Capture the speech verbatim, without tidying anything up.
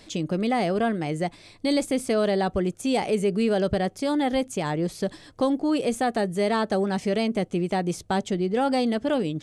cinquemila euro al mese. Nelle stesse ore la polizia eseguiva l'operazione Reziarius, con cui è stata azzerata una fiorente attività di spaccio di droga in provincia